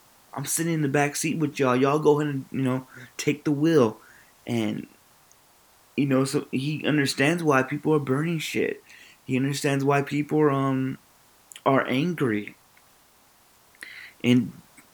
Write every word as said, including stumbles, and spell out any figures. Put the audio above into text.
I'm sitting in the back seat with y'all. Y'all go ahead and, you know, take the wheel. And, you know, so he understands why people are burning shit. He understands why people um are angry. And